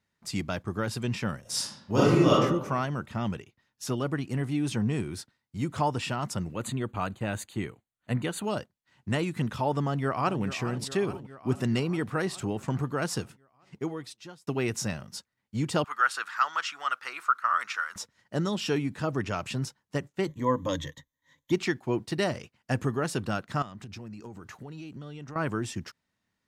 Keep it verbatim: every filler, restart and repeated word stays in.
To you by Progressive Insurance. Whether you love true crime or comedy, celebrity interviews or news, you call the shots on what's in your podcast queue. And guess what? Now you can call them on your auto insurance too with the Name Your Price tool from Progressive. It works just the way it sounds. You tell Progressive how much you want to pay for car insurance, and they'll show you coverage options that fit your budget. Get your quote today at Progressive dot com to join the over twenty-eight million drivers who... Tr-